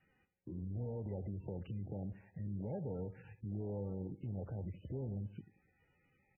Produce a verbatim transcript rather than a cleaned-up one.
where the idea for came from and whether your, you know, kind of experience